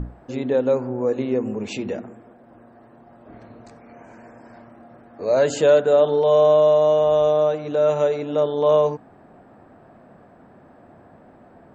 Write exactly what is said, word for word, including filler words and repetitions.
يجد له وليا مرشدا وأشهد أن لا إله إلا الله